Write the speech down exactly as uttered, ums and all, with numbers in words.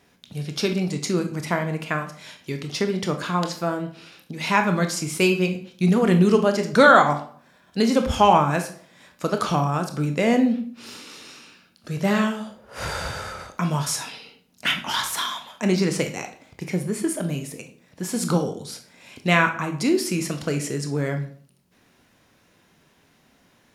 You're contributing to, to a retirement account. You're contributing to a college fund. You have emergency saving. You know what a noodle budget is. Girl, I need you to pause for the cause. Breathe in. Breathe out. I'm awesome. I'm awesome. I need you to say that because this is amazing. This is goals. Now, I do see some places where